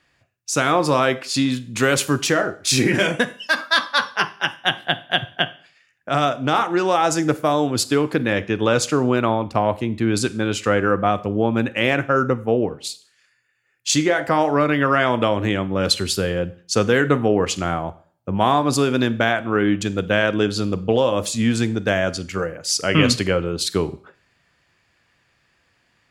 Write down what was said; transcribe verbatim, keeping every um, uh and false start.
Sounds like she's dressed for church, you know. uh, not realizing the phone was still connected, Lester went on talking to his administrator about the woman and her divorce. She got caught running around on him, Lester said, so they're divorced now. The mom is living in Baton Rouge and the dad lives in the Bluffs using the dad's address, I guess, hmm. to go to the school.